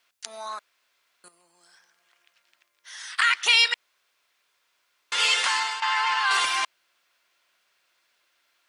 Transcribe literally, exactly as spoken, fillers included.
I came